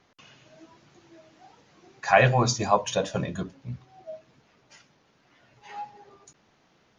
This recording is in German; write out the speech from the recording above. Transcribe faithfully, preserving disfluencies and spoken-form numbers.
Kairo ist die Hauptstadt von Ägypten.